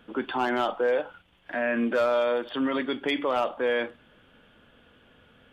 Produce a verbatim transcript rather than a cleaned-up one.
a good time out there, and uh, some really good people out there.